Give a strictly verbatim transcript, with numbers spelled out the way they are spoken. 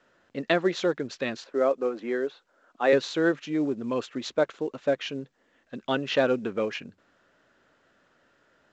In every circumstance throughout those years, I have served you with the most respectful affection and unshadowed devotion.